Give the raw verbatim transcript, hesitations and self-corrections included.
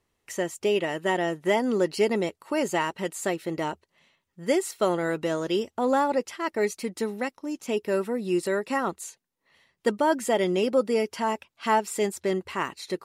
access data that a then-legitimate quiz app had siphoned up. This vulnerability allowed attackers to directly take over user accounts. The bugs that enabled the attack have since been patched